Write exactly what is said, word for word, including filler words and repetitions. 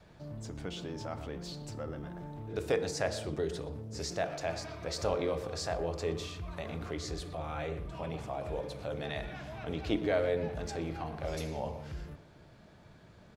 to push these athletes to their limit. The fitness tests were brutal. It's a step test. They start you off at a set wattage, it increases by twenty-five watts per minute, and you keep going until you can't go anymore.